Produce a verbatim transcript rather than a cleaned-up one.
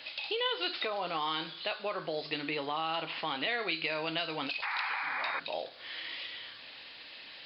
He knows what's going on. That water bowl is going to be a lot of fun. There we go, another one that wants to get in the water bowl.